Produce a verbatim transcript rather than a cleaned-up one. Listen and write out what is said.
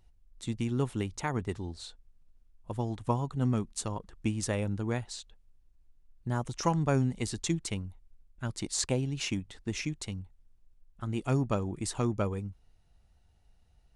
to the lovely taradiddles of old Wagner, Mozart, Bizet and the rest. Now the trombone is a tooting, out its scaly shoot the shooting, and the oboe is hoboing.